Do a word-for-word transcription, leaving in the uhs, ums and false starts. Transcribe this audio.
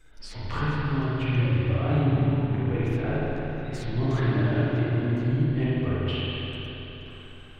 Son président Julian Bay de Wayside et son entraîneur est Andy Elbridge.